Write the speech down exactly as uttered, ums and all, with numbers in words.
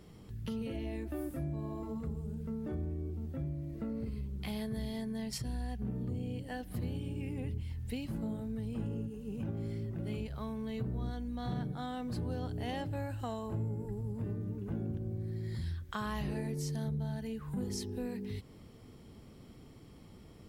care for. And then there suddenly appeared before me the only one my arms will ever hold. I heard somebody whisper,